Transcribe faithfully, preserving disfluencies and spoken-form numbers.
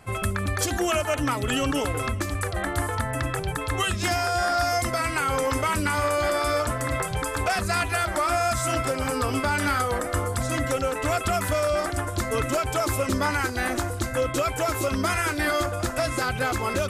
Chukula but Mauri Yondo. Banao, banao. Bazada boss, Sunkono, banao. Sunkono, Totofo, or Totofo, banane, or Totofo, banane. Bazada Bondo